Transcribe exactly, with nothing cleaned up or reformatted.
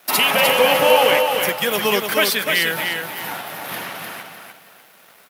Teammate Bo Bowie to get a little cushion here.